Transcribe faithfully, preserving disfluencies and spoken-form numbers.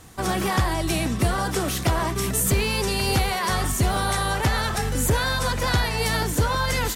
Моя лебедушка, синие озера, золотая зорюшка.